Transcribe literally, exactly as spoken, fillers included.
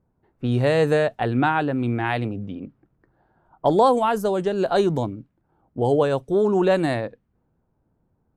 في هذا المعلم من معالم الدين. الله عز وجل أيضا وهو يقول لنا